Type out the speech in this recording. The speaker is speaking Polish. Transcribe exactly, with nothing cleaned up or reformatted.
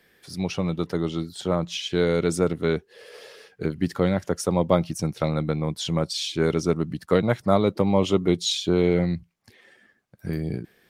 zmuszony do tego, że trzymać rezerwy w bitcoinach, tak samo banki centralne będą trzymać rezerwy w bitcoinach, no ale to może być